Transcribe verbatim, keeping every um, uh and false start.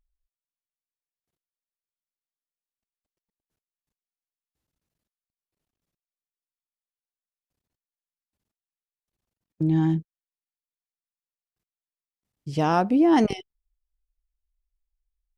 Yani. Ya abi yani